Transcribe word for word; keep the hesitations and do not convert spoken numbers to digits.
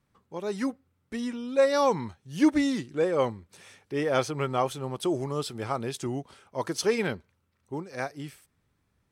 hvor der er jubilæum. Jubilæum. Det er simpelthen afsnit nummer to hundrede, som vi har næste uge. Og Katrine, hun er i